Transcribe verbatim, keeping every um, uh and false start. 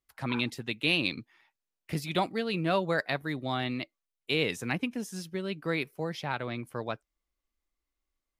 coming into the game, because you don't really know where everyone is. And I think this is really great foreshadowing for what